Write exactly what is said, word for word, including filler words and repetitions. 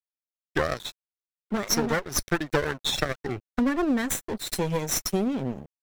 Gosh. Right, so that was pretty darn shocking. And what a message to his team.